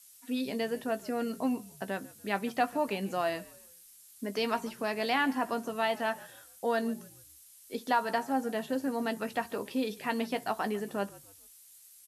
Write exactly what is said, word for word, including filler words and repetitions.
wie ich in der Situation um, oder ja, wie ich da vorgehen soll. Mit dem, was ich vorher gelernt habe und so weiter. Und ich glaube, das war so der Schlüsselmoment, wo ich dachte, okay, ich kann mich jetzt auch an die Situation